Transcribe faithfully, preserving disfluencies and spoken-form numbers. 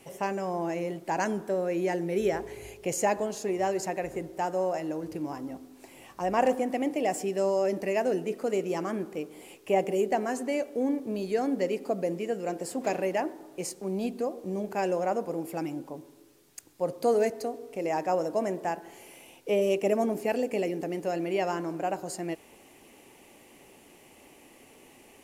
El Taranto y Almería, que se ha consolidado y se ha acrecentado en los últimos años. Además, recientemente le ha sido entregado el disco de diamante, que acredita más de un millón de discos vendidos durante su carrera. Es un hito nunca logrado por un flamenco. Por todo esto que le acabo de comentar, eh, queremos anunciarle que el Ayuntamiento de Almería va a nombrar a José Mercè